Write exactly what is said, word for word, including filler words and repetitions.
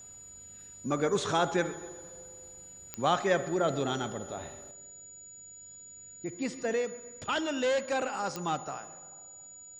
मगर उस खातिर वाक़या पूरा दोहराना पड़ता है कि किस तरह फल लेकर आजमाता है।